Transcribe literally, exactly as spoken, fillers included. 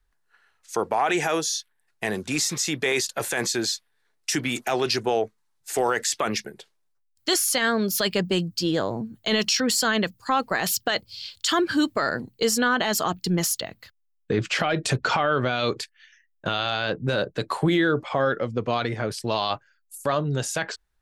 for bawdy house and indecency-based offenses to be eligible for expungement. This sounds like a big deal and a true sign of progress, but Tom Hooper is not as optimistic. They've tried to carve out uh, the, the queer part of the bawdy house law from the sex